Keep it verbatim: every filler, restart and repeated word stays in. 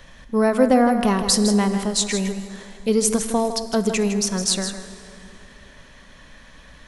Wherever there are gaps in the manifest dream, it is the fault of the dream sensor.